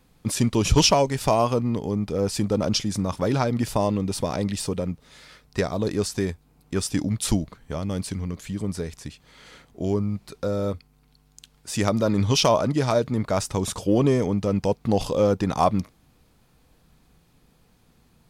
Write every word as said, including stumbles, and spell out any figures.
und sind durch Hirschau gefahren und äh, sind dann anschließend nach Weilheim gefahren und das war eigentlich so dann der allererste erste Umzug, ja, neunzehnhundertvierundsechzig. Und äh, sie haben dann in Hirschau angehalten im Gasthaus Krone und dann dort noch äh, den Abend